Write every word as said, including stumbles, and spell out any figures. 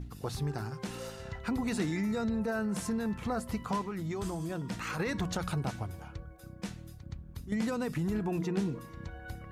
바꿨습니다. 한국에서 일 년간 쓰는 플라스틱 컵을 이어놓으면 달에 도착한다고 합니다. 일 년의 비닐봉지는